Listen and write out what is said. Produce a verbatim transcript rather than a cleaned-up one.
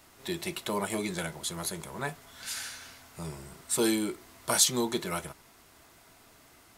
っていう適当な表現じゃないかもしれませんけどね、うん、そういうバッシングを受けてるわけだ。